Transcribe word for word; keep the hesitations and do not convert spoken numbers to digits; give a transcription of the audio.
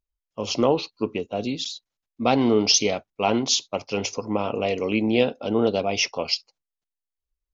Els nous propietaris van anunciar plans per transformar l'aerolínia en una de baix cost.